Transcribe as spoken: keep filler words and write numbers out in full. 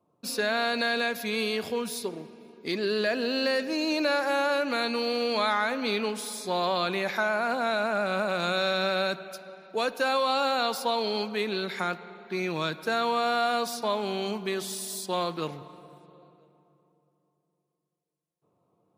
الإنسان لفي خسر إلا الذين آمنوا وعملوا الصالحات وتواصوا بالحق وتواصوا بالصبر.